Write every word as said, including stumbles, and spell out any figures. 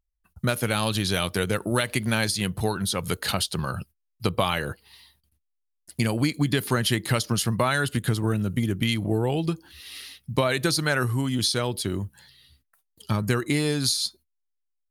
methodologies out there that recognize the importance of the customer, the buyer. You know, we we differentiate customers from buyers because we're in the B two B world, but it doesn't matter who you sell to. Uh, there is